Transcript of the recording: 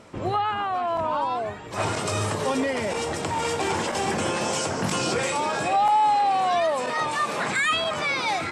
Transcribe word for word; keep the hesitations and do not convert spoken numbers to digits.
Wow! Oni.